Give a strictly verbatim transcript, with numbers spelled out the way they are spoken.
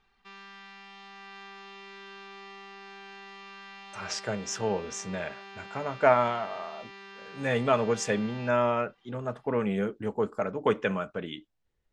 確かにそうですね。なかなか、ね、今のご時世みんないろんなところに旅旅行行くから、どこ行ってもやっぱり